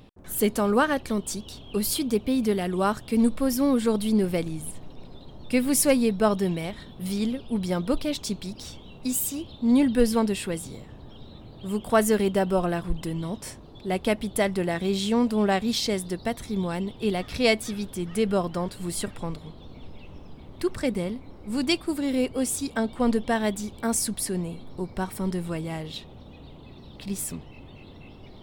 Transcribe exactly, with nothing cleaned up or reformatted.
C'est en Loire-Atlantique, au sud des Pays de la Loire, que nous posons aujourd'hui nos valises. Que vous soyez bord de mer, ville ou bien bocage typique, ici, nul besoin de choisir. Vous croiserez d'abord la route de Nantes, la capitale de la région dont la richesse de patrimoine et la créativité débordante vous surprendront. Tout près d'elle, vous découvrirez aussi un coin de paradis insoupçonné, au parfum de voyage. Clisson.